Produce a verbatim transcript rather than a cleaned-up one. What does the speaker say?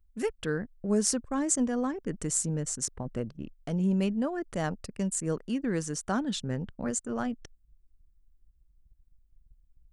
Victor was surprised and delighted to see Missus Pontellier, and he made no attempt to conceal either his astonishment or his delight.